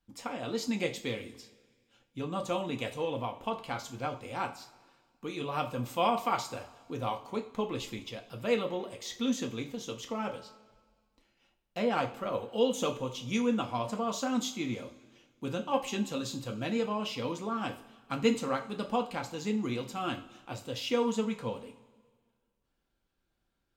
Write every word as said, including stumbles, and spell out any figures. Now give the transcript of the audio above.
entire listening experience. You'll not only get all of our podcasts without the ads, but you'll have them far faster with our Quick Publish feature available exclusively for subscribers. A I Pro also puts you in the heart of our sound studio with an option to listen to many of our shows live and interact with the podcasters in real time as the shows are recording.